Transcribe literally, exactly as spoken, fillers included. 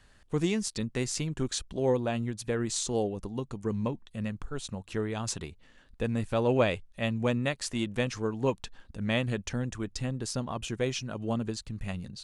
For the instant, they seemed to explore Lanyard's very soul with a look of remote and impersonal curiosity. Then they fell away, and when next the adventurer looked, the man had turned to attend to some observation of one of his companions.